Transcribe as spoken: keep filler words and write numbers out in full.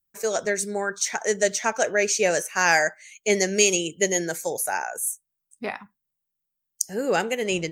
I feel like there's more, cho- the chocolate ratio is higher in the mini than in the full size. Yeah. Ooh, I'm going to need to